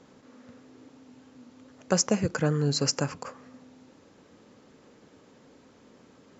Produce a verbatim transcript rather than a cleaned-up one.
поставь экранную заставку